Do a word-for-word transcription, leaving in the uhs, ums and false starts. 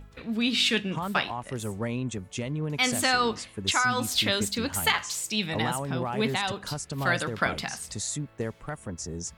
we shouldn't Honda fight offers this. a range of genuine accessories and so for the Charles chose to accept Stephen as Pope without further protest. To suit their preferences